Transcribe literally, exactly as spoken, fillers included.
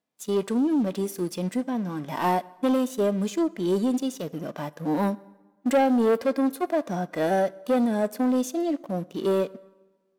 其中用媒体苏前追办弄了，那里些没有别眼睛些个要把动，这面拖动粗把大个，点了从里些年空地。